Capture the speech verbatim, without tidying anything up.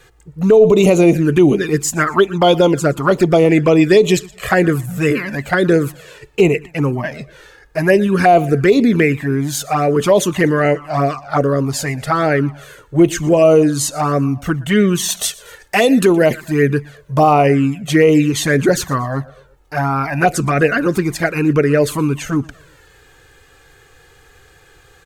nobody has anything to do with it. It's not written by them. It's not directed by anybody. They're just kind of there. They're kind of in it in a way. And then you have the Baby Makers, uh, which also came around uh, out around the same time, which was um, produced and directed by Jay Chandrasekhar, uh, and that's about it. I don't think it's got anybody else from the troupe